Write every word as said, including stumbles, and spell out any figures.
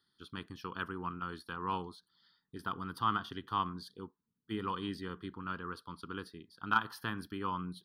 just making sure everyone knows their roles, is that when the time actually comes, it'll be a lot easier. People know their responsibilities. And that extends beyond